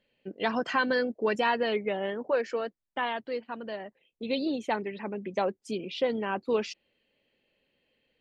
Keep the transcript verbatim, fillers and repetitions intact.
然后他们国家的人或者说大家对他们的一个印象就是他们比较谨慎啊，做事